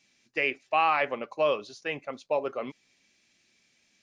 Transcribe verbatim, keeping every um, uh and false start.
day five on the close. This thing comes public on